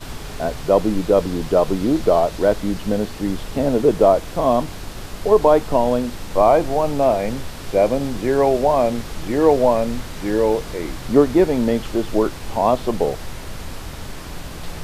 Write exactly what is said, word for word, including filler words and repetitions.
at w w w dot refuge ministries canada dot com or by calling five one nine, seven zero one, zero one zero eight. Your giving makes this work possible.